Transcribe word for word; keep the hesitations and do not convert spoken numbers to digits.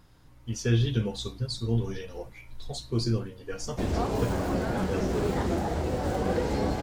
Il s'agit de morceaux bien souvent d'origine rock, transposés dans l'univers synthétique d'Apple.